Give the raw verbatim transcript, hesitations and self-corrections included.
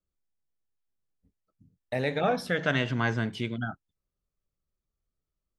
É legal esse sertanejo mais antigo, né?